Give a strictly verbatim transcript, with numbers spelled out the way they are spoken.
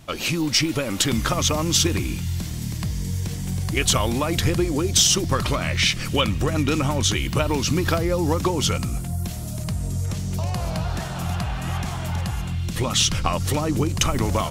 A huge event in Quezon City. It's a light heavyweight super clash when Brandon Halsey battles Mikhail Rogozin. Plus a flyweight title bout